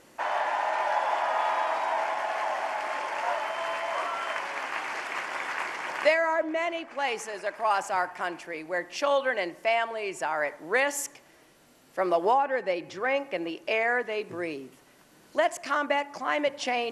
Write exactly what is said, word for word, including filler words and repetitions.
There are many places across our country where children and families are at risk from the water they drink and the air they breathe. Let's combat climate change.